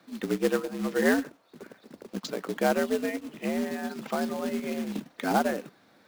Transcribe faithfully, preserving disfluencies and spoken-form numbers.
Did we get everything over here? Looks like we got everything, and finally got it.